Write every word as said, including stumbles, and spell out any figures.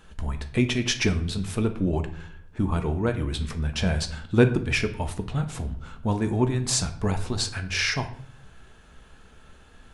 Point. H H Jones and Philip Ward, who had already risen from their chairs, led the bishop off the platform, while the audience sat breathless and shocked.